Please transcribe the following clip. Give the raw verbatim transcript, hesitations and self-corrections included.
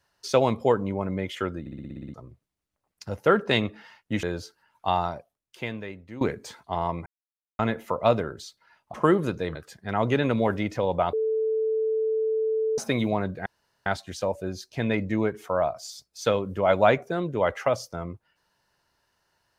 so important. You want to make sure that you use them. The third thing you should is, uh, can they do it? Um, done it for others. Prove that they've it. And I'll get into more detail about that. The thing you want to ask yourself is, can they do it for us? So do I like them? Do I trust them?